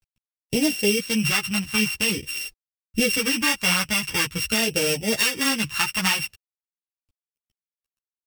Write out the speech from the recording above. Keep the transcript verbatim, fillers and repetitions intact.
in a safe and judgment-free space. Your cerebral therapist or prescriber will outline a customized